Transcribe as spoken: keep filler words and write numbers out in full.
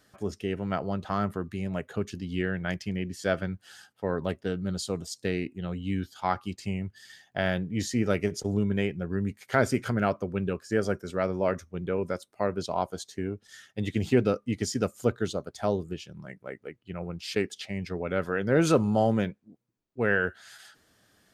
gave him at one time for being like coach of the year in nineteen eighty-seven for like the Minnesota State, you know, youth hockey team. And you see like it's illuminating the room. You can kind of see it coming out the window because he has like this rather large window that's part of his office too. And you can hear the, you can see the flickers of a television, like, like, like, you know, when shapes change or whatever. And there's a moment where